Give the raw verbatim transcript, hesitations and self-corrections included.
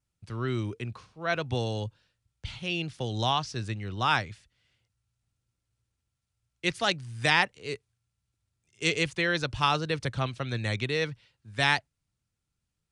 through incredible, painful losses in your life, it's like that. It, if there is a positive to come from the negative, that